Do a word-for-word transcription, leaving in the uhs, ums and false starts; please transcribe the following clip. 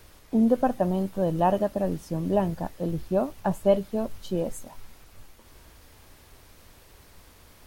Un departamento de larga tradición blanca eligió a Sergio Chiesa.